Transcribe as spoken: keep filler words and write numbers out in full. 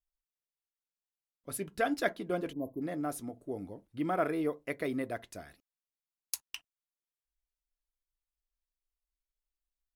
Osiptal cha kidonjo to nyaka ine nas mokwongo, gi mar ariyo eka ine daktari.